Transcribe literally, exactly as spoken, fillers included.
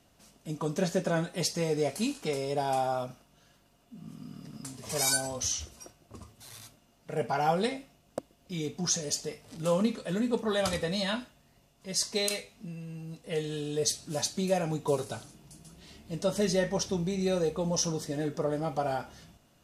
encontré este, este de aquí, que era, dijéramos, reparable, y puse este. Lo único, el único problema que tenía es que el, la espiga era muy corta. Entonces ya he puesto un vídeo de cómo solucioné el problema para